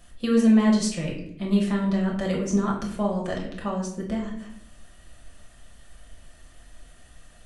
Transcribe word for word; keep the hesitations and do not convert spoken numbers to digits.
He was a magistrate, and he found out that it was not the fall that had caused the death.